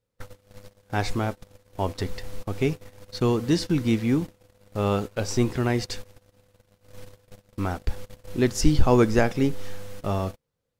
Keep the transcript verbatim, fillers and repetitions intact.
hash map object. Okay, so this will give you uh, a synchronized map. Let's see how exactly uh,